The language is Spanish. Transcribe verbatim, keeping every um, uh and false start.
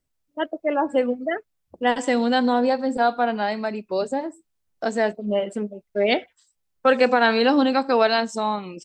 Fíjate que la segunda, la segunda no había pensado para nada en mariposas, o sea, se me, se me fue, porque para mí los únicos que vuelan son